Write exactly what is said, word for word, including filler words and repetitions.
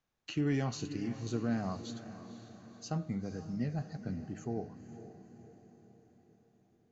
Curiosity was aroused, something that had never happened before.